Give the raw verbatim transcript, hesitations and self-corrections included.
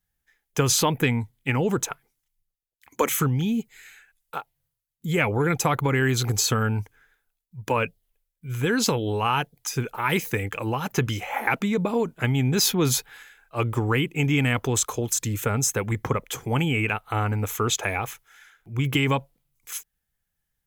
does something in overtime. But for me, uh, yeah, we're going to talk about areas of concern, but there's a lot to, I think, a lot to be happy about. I mean, this was a great Indianapolis Colts defense that we put up twenty-eight on in the first half. We gave up